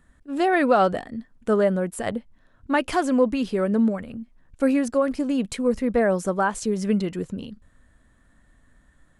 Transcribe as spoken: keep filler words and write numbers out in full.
"Very well, then," the landlord said. "My cousin will be here in the morning, for he is going to leave two or three barrels of last year's vintage with me."